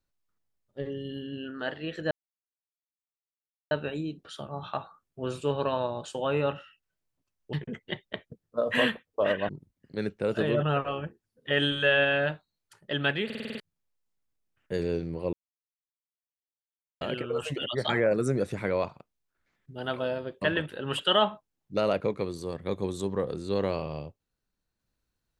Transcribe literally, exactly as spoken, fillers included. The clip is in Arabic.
المريخ ده بعيد بصراحة، والزهرة صغير. لا فكر بقى بقى. من الثلاثة يا دول نهار أبيض. ال- المريخ المغلق كده، لازم المشتري يبقى في صح؟ حاجة، لازم يبقى في حاجة واحدة. ما أنا ب- بتكلم اه في المشتري. لا لا، كوكب الزهرة، كوكب الزهرة الزهرة